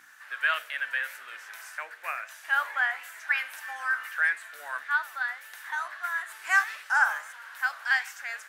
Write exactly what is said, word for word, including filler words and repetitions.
Develop innovative solutions. Help us. Help us. Transform. Transform. Help us. Help us. Help us. Help us transform.